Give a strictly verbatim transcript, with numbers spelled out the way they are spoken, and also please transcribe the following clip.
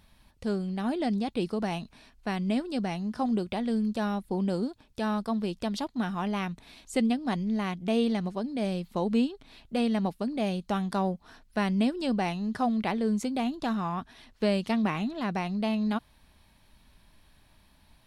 thường nói lên giá trị của bạn. Và nếu như bạn không được trả lương cho phụ nữ cho công việc chăm sóc mà họ làm, xin nhấn mạnh là đây là một vấn đề phổ biến, đây là một vấn đề toàn cầu. Và nếu như bạn không trả lương xứng đáng cho họ, về căn bản là bạn đang nói